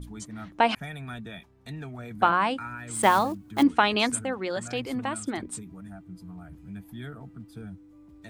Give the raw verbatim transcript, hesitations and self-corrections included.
waking up, by planning my day in the way that buy, I sell, and finance their real estate investments. What happens in my life. And if you're open to